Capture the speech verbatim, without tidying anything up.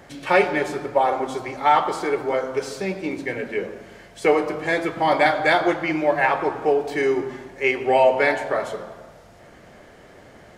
tightness at the bottom, which is the opposite of what the sinking is going to do. So it depends upon that. That would be more applicable to a raw bench presser.